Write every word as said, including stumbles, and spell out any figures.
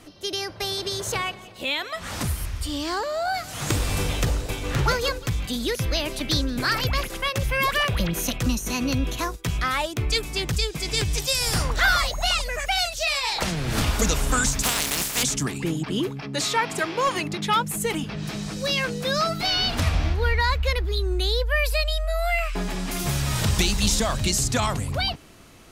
Do-do, baby shark. Him? Still? William, do you swear to be my best friend forever? In sickness and in kelp? I do, do, do, do, do, do, do! High fin for friendship! For the first time in history. Baby, the sharks are moving to Chomp City. We're moving? We're not gonna be neighbors anymore? Baby Shark is starring. Wait.